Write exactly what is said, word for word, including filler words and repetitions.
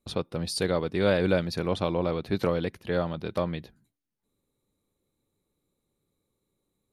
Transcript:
kasvatamist segavad jõe ülemisel osal olevad hüdroelektrijaamade tammid.